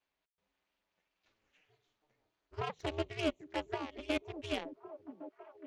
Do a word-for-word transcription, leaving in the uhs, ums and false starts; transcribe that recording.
Маша и медведь сказали: я тебе.